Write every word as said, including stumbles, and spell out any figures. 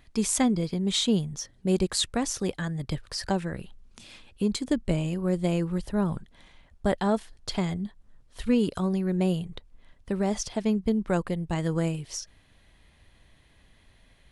descended in machines made expressly on the discovery into the bay where they were thrown, but of ten, three only remained, the rest having been broken by the waves.